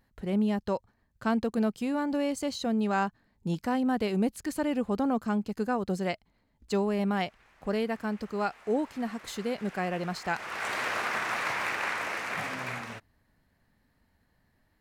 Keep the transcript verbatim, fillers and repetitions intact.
プレミアと監督の キューアンドエー セッションにはにかいまで埋め尽くされるほどの観客が訪れ、上映前、是枝監督は大きな拍手で迎えられました。